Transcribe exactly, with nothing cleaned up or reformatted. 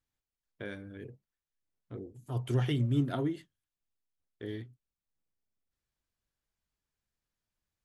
آه، هتروحي يمين قوي. ايه؟